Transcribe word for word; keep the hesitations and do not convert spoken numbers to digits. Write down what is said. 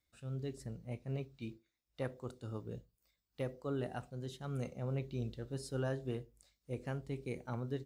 Option দেখছেন এখানে একটি ট্যাপ করতে হবে। ট্যাপ করলে আপনাদের সামনে এমন একটি ইন্টারফেস চলে আসবে। এখান থেকে আমাদের